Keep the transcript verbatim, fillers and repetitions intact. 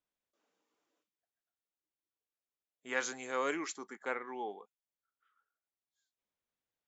я же не говорю что ты корова